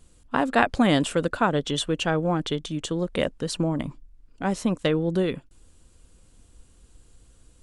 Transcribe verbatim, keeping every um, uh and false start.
I've got plans for the cottages which I wanted you to look at this morning. I think they will do.